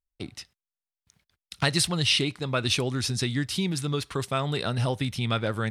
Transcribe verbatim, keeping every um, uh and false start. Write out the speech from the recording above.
I just want to shake them by the shoulders and say, your team is the most profoundly unhealthy team I've ever